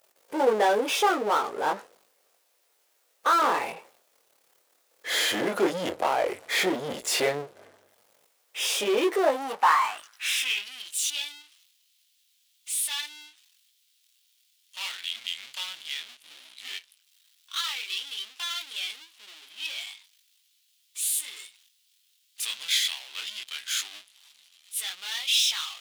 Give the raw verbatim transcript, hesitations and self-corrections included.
不能上网了。二，十个一百是一千。十个一百是一千。三，二零零八年五月。二零零八年五月。四，怎么少了一本书？怎么少